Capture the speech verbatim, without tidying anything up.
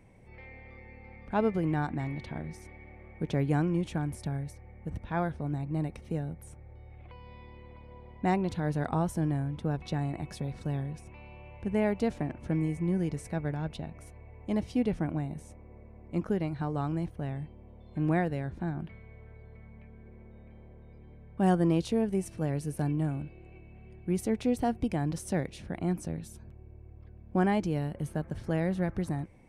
Probably not magnetars, which are young neutron stars with powerful magnetic fields. Magnetars are also known to have giant X-ray flares, but they are different from these newly discovered objects in a few different ways, including how long they flare and where they are found. While the nature of these flares is unknown, researchers have begun to search for answers. One idea is that the flares represent